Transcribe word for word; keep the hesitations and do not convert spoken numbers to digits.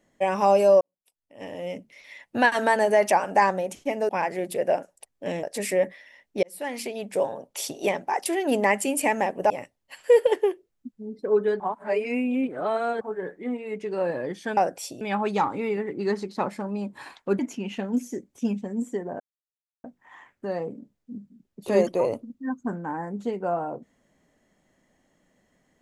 然后又嗯，慢慢的在长大，每天都话就觉得嗯，就是也算是一种体验吧，就是你拿金钱买不到体验。嗯，是我觉得好，孕育呃或者孕育这个生命，然后养育一个一个小生命，我觉得挺神奇，挺神奇的。对，学校对对。真的很难这个。